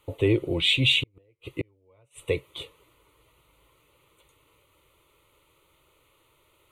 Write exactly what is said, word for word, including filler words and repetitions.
aux Chichimeques et aux Aztèques.